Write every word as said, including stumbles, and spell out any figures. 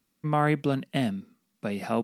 Mari Blunt M by Help